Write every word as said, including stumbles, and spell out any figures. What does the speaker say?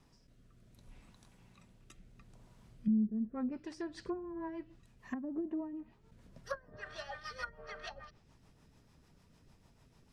And don't forget to subscribe. Have a good one.